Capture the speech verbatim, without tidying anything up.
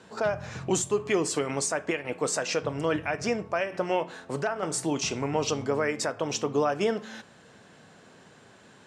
уступил своему сопернику со счетом ноль один, поэтому в данном случае мы можем говорить о том, что Головин